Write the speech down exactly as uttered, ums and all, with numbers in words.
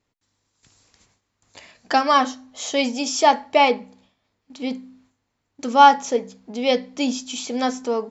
камаз шестьдесят пять двадцать две тысячи семнадцатого года